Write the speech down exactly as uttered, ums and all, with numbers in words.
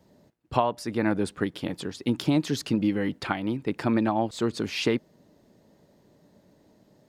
Polyps, again, are those precancers. And cancers can be very tiny. They come in all sorts of shapes.